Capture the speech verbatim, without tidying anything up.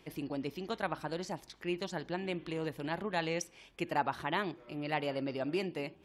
cincuenta y cinco trabajadores adscritos al Plan de Empleo de Zonas Rurales que trabajarán en el área de medio ambiente.